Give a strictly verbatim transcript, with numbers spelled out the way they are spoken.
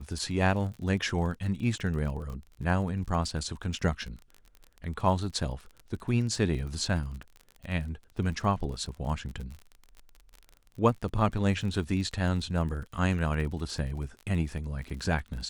the Seattle, Lakeshore, and Eastern Railroad, now in process of construction, and calls itself the Queen City of the Sound and the metropolis of Washington. What the populations of these towns number, I am not able to say with anything like exactness.